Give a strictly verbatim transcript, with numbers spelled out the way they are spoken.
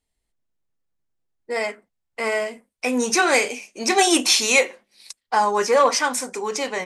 对，呃，哎，你这么你这么一提，呃，我觉得我上次读这本